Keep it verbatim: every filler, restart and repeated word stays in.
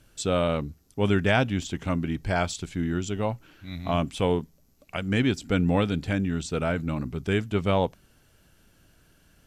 Uh, well, their dad used to come, but he passed a few years ago. Mm-hmm. Um, so I, maybe it's been more than ten years that I've known him, but they've developed